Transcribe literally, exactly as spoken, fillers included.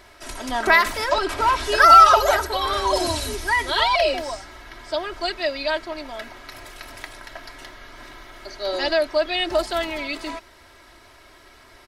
Cracked him? Oh, he crashed you! Oh, let's go! Let's nice! Go. Someone clip it, we got a twenty bomb. Let's go. Heather, clip it and post it on your YouTube.